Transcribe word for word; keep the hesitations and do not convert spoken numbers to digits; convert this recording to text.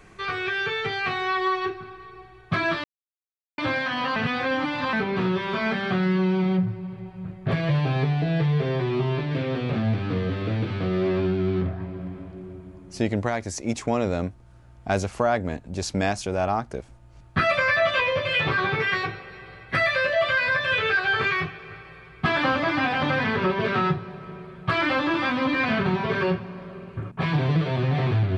So you can practice each one of them as a fragment, just master that octave.